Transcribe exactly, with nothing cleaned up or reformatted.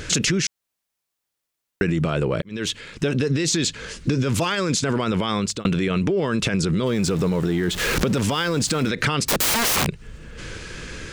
Constitution. By the way, I mean, there's there, this is the, the violence, never mind the violence done to the unborn, tens of millions of them over the years, but the violence done to the Constitution